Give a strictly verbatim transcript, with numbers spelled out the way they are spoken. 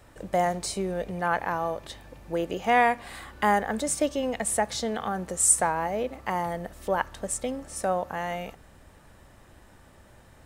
band to knot out wavy hair, and I'm just taking a section on the side and flat twisting. So I